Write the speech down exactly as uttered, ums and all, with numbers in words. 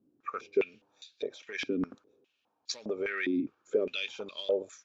Christian expression from the very foundation of